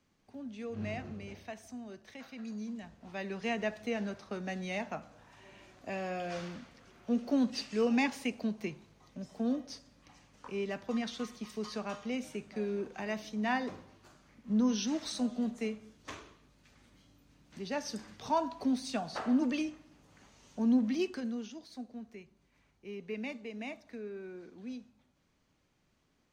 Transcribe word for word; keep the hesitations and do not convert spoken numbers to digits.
Conte du Homère, mais façon euh, très féminine. On va le réadapter à notre manière. Euh, on compte. Le Homère, c'est compter. On compte. Et la première chose qu'il faut se rappeler, c'est qu'à la finale, nos jours sont comptés. Déjà, se prendre conscience. On oublie. On oublie que nos jours sont comptés. Et bémet, bémet, que oui,